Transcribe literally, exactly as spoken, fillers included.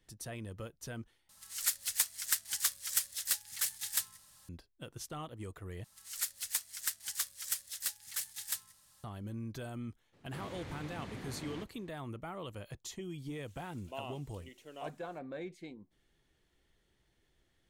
entertainer, but um, at the start of your career, time and um, and how it all panned out, because you were looking down the barrel of a, a two-year ban Mom, at one point. Can you turn off? I'd done a meeting